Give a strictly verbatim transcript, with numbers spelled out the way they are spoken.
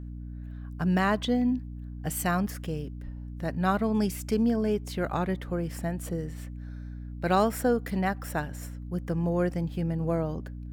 Imagine a soundscape that not only stimulates your auditory senses, but also connects us with the more than human world.